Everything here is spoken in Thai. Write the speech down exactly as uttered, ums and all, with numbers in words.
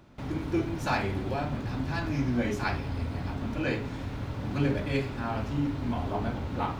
ตึงๆใส่หรือว่าเหมือนทำท่าเหนื่อยใส่อะไรอย่างเงี้ยครับมันก็เลยผมก็เลยแบบเอ๊ะเอาที่หมอเราไม่ผมปรับ